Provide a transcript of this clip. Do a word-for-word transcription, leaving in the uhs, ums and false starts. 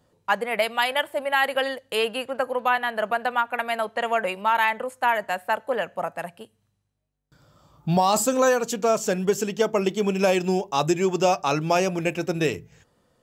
അതിനിടെ മൈനർ സെമിനാറുകളിൽ ഏകീകൃത കുർബാന നിർബന്ധമാക്കണമെന്ന ഉത്തരവോടെ മാർ ആൻഡ്രൂസ് താഴത്ത് സർക്കുലർ പുറത്തിറക്കി. മാസങ്ങളായി അടച്ചിട്ട സെന്റ് ബെസിലിക്ക പള്ളിക്ക് മുന്നിലായിരുന്നു അതിരൂപത അൽമായ മുന്നേറ്റത്തിന്റെ